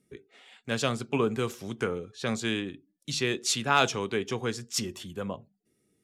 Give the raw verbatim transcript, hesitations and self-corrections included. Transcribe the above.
对，那像是布伦特福德，像是一些其他的球队就会是解题的嘛。